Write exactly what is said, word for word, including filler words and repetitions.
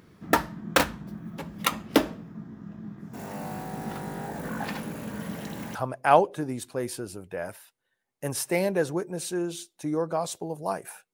Come out to these places of death and stand as witnesses to your gospel of life.